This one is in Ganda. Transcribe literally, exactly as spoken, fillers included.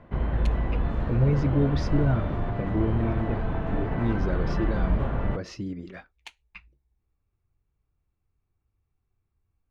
Omwezi gw'Obusiraamu nga gw'omwenda gwe mwezi Abasiraamu mwe basiibira.